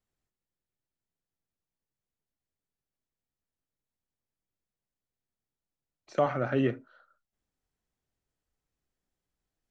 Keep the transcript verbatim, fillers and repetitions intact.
صح، ده حقيقة.